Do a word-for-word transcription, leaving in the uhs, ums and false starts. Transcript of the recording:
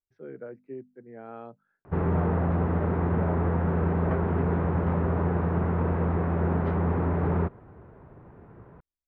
era el que tenía